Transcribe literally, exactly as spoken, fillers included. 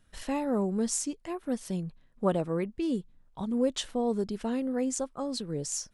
Pharaoh must see everything, whatever it be, on which fall the divine rays of Osiris.